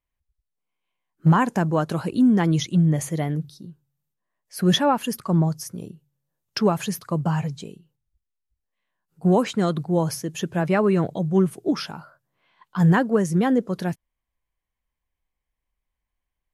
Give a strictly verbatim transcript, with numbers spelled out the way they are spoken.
Marta była trochę inna niż inne syrenki. Słyszała wszystko mocniej, czuła wszystko bardziej. Głośne odgłosy przyprawiały ją o ból w uszach, a nagłe zmiany potrafiły